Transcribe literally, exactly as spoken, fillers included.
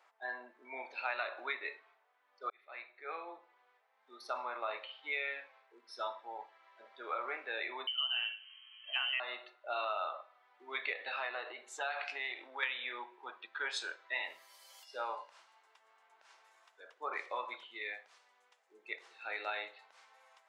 and remove the highlight with it. So if I go to somewhere like here, for example, and do a render, it would highlight, uh, will get the highlight exactly where you put the cursor in. So if I put it over here, we'll get the highlight